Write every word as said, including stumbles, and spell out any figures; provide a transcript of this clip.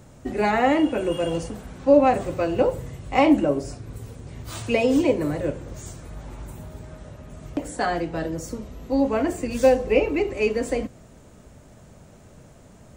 Grand பல்லு பாருங்க, சூப்பரா இருக்கு பல்லு. அண்ட் பிளவுஸ் பிளெயின்ல இந்த மாதிரி வரும். நெக்ஸ்ட் சாரி பாருங்க, சூப்பரான silver grey with either side